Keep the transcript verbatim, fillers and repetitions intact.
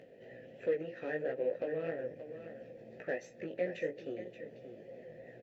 For the high-level alarm, press the Enter key.